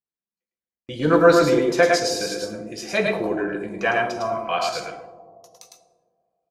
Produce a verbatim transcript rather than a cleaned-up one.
The University of Texas system is headquartered in downtown Austin.